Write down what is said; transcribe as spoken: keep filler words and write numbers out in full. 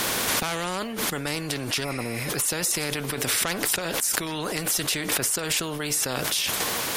Baran remained in Germany, associated with the Frankfurt School Institute for Social Research.